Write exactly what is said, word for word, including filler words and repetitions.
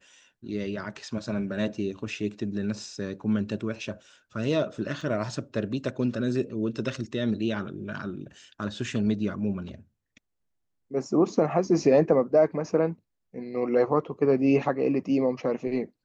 ي- يعاكس مثلا بناتي، يخش يكتب للناس كومنتات وحشه. فهي في الاخر على حسب تربيتك، وانت نازل وانت داخل تعمل ايه على ال على ال على السوشيال ميديا عموما يعني. بس بص انا حاسس يعني انت مبدأك مثلا انه اللايفات وكده دي حاجه قله قيمه ومش عارف ايه،